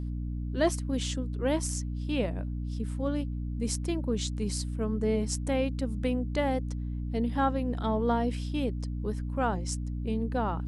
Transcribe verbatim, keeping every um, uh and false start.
lest we should rest here. He fully distinguished this from the state of being dead and having our life hid with Christ in God.